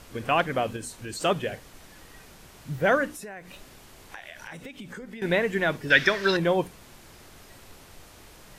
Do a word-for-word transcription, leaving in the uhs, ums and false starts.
when talking about this this subject. Varitek, I, I think he could be the manager now because I don't really know if